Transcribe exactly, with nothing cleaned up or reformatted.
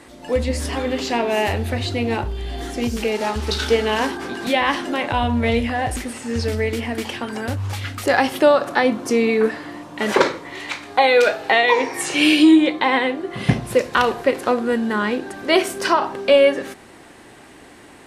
We're just having a shower and freshening up so we can go down for dinner. Yeah, my arm really hurts because this is a really heavy camera. So I thought I'd do an O O T N, so outfit of the night. This top is